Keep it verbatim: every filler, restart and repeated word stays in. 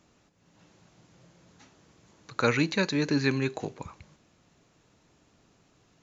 покажите ответы землекопа